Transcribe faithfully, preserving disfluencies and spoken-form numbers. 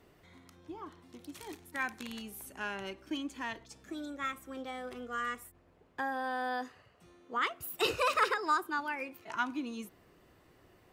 Yeah, fifty cents. Grab these uh, Clean Touch cleaning glass window and glass uh wipes. I lost my words. I'm gonna use